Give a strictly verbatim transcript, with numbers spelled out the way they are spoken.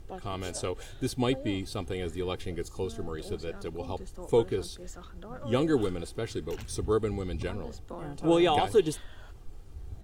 comment. So this might be something as the election gets closer, Marisa, that uh, will help focus younger women especially, but suburban women generally. Well, yeah, also just